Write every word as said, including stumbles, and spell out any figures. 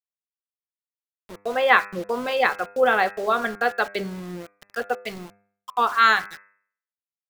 หนูก็ไม่อยากหนูก็ไม่อยากจะพูดอะไรเพราะว่ามันก็จะเป็นก็จะเป็นข้ออ้าง